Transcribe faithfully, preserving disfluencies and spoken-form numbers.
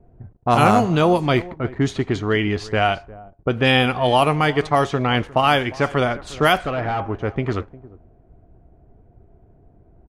Uh, I don't know what my acoustic is radiused at, but then a lot of my guitars are nine five, except for that Strat that I have, which I think is a